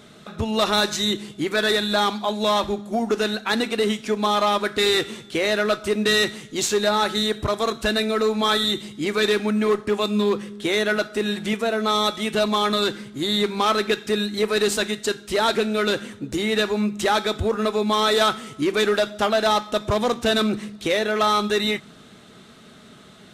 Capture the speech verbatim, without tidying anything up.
അബ്ദുള്ള ഹാജി ഇവരെയെല്ലാം അള്ളാഹു കൂടുതൽ അനുഗ്രഹിക്കുമാറാവട്ടെ. കേരളത്തിന്റെ ഇസ്ലാഹി പ്രവർത്തനങ്ങളുമായി ഇവര് മുന്നോട്ട് വന്നു. കേരളത്തിൽ വിവരണാതീതമാണ് ഈ മാർഗത്തിൽ ഇവര് സഹിച്ച ത്യാഗങ്ങൾ. ധീരവും ത്യാഗപൂർണവുമായ ഇവരുടെ തളരാത്ത പ്രവർത്തനം കേരളാന്തരീക്ഷ